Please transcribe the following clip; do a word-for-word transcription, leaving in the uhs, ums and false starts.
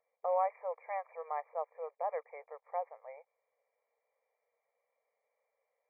Oh, I shall transfer myself to a better paper presently.